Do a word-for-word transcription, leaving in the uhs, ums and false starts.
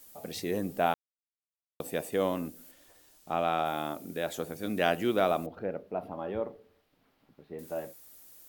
presidenta asociación a la, de Asociación de Ayuda a la Mujer Plaza Mayor, presidenta de